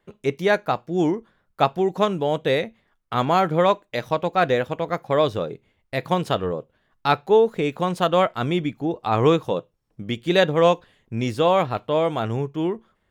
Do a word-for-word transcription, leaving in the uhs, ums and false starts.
এতিয়া কাপোৰ কাপোৰখন বওঁতে আমাৰ ধৰক এশ টকা ডেৰশ টকা খৰচ হয় এখন চাদৰত, আকৌ সেইখন চাদৰ আমি বিকোঁ আঢ়ৈশত, বিকিলে ধৰক নিজৰ হাতৰ মানুহটোৰ